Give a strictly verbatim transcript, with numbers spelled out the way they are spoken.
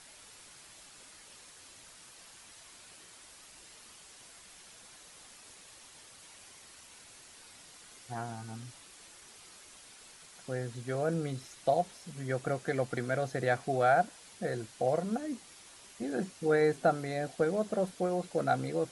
Ah, pues yo en mis tops, yo creo que lo primero sería jugar el Fortnite y después también juego otros juegos con amigos